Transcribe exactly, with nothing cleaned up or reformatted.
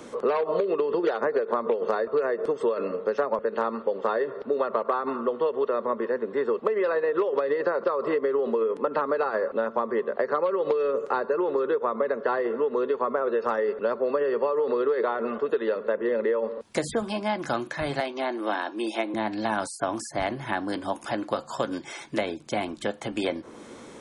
เรามุ่งดูทุกอย่างให้เกิดความโปร่งใสเพื่อให้ทุกส่วนไปสร้างความเป็นธรรมโปร่งใสมุ่งมั่นปราบปรามลงโทษผู้กระทำความผิดให้ถึงที่สุดไม่มีอะไรในโลกใบนี้ถ้าเจ้าที่ไม่ร่วมมือมันทำไม่ได้นะความผิดไอ้คำว่าร่วมมืออาจจะร่วมมือด้วยความไม่ตั้งใจร่วมมือด้วยความไม่เอาใจใส่และคงไม่ใช่เฉพาะร่วมมือด้วยการทุจริตอย่างแต่เพียงอย่างเดียวกระทรวงแรงงานของไทยรายงานว่ามีแรงงานลาว สองแสนห้าหมื่นหกพัน กว่าคนได้แจ้งจดทะเบียน